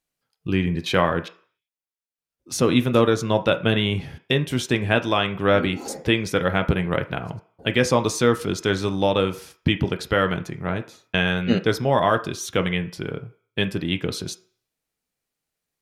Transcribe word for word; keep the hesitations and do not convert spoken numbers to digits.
leading the charge. So even though there's not that many interesting headline grabby things that are happening right now, I guess on the surface, there's a lot of people experimenting, right? And mm. there's more artists coming into into the ecosystem.